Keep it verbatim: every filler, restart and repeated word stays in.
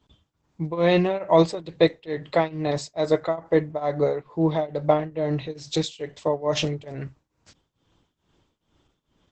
Boehner also depicted kindness as a carpetbagger who had abandoned his district for Washington.